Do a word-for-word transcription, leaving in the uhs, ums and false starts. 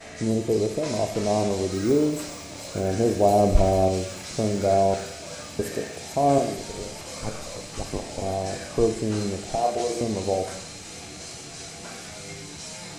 communicate with him off and on over the years, and his lab has turned out just a ton of uh, protein metabolism of all